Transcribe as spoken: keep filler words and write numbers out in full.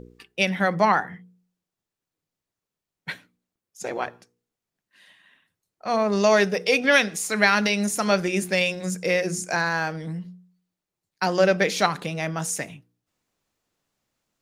in her bar. Say what? Oh, Lord, the ignorance surrounding some of these things is um, a little bit shocking, I must say.